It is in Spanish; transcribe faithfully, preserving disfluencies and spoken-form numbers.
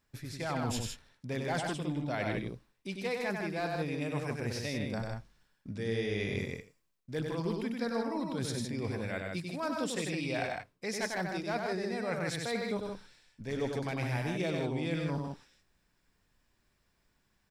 beneficiamos del gasto tributario y qué cantidad de dinero representa de, del Producto Interno Bruto en sentido general y cuánto sería esa cantidad de dinero al respecto de lo que manejaría el gobierno